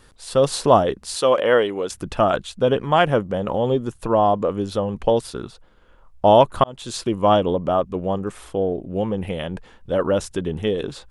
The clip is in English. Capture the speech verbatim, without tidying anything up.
So slight, so airy was the touch, that it might have been only the throb of his own pulses, all consciously vital about the wonderful woman hand that rested in his.